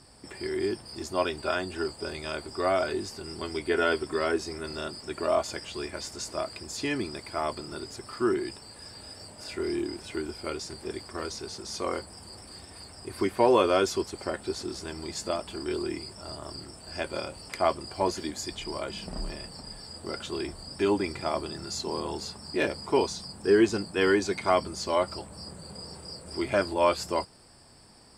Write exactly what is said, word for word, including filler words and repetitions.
period is not in danger of being overgrazed, and when we get overgrazing, then the, the grass actually has to start consuming the carbon that it's accrued through through the photosynthetic processes. So if we follow those sorts of practices, then we start to really um, have a carbon positive situation where we're actually building carbon in the soils. Yeah, of course, there isn't there is a carbon cycle. If we have livestock